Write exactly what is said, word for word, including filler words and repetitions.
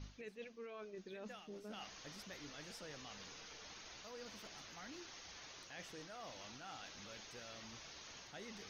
Nedir bro nedir aslında? What's up? I just met you. I just saw your mommy. Oh, you're looking for uh, Marnie? Actually, no, I'm not. But um, how you doing?